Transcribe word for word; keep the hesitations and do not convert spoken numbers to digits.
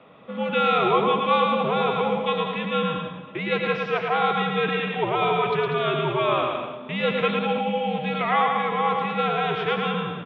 وبقاؤها فوق القمم، هي كالسحاب بريقها وجمالها، هي كالورود العامرات لها شمم.